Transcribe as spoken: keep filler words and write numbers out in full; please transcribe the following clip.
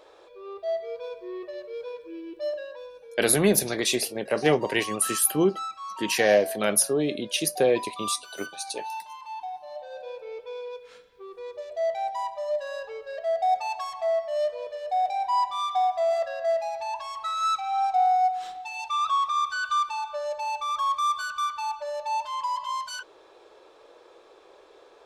Разумеется, многочисленные проблемы по-прежнему существуют, включая финансовые и чисто технические трудности.